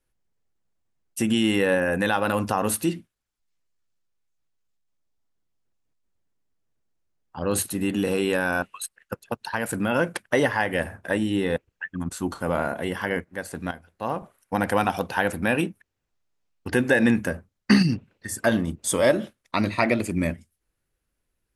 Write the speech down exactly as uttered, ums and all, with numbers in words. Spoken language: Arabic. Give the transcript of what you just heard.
تيجي آه، نلعب انا وانت عروستي. عروستي دي اللي هي بص، انت بتحط حاجه في دماغك، اي حاجه، اي حاجه ممسوكه بقى، اي حاجه جت في دماغك حطها، وانا كمان احط حاجه في دماغي، وتبدا ان انت تسالني سؤال عن الحاجه اللي في دماغي.